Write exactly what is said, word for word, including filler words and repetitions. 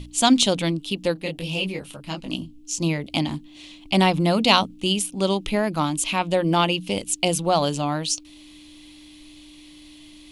Some children keep their good behavior for company," sneered Enna, "and I've no doubt these little paragons have their naughty fits as well as ours."